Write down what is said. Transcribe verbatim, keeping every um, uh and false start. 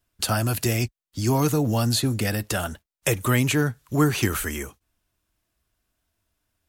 time of day, you're the ones who get it done. At Grainger, we're here for you.